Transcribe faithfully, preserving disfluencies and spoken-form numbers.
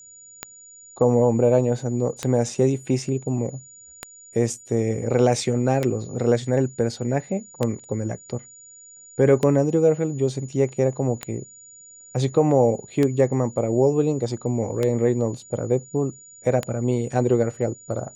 como Hombre Araña. O sea, no, se me hacía difícil como este, relacionarlos, relacionar el personaje con, con el actor. Pero con Andrew Garfield yo sentía que era como que, así como Hugh Jackman para Wolverine, así como Ryan Reynolds para Deadpool, era para mí Andrew Garfield para,